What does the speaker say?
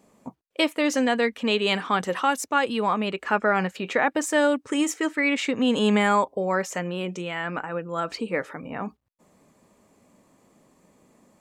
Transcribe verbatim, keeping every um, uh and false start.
If there's another Canadian haunted hotspot you want me to cover on a future episode, please feel free to shoot me an email or send me a D M. I would love to hear from you.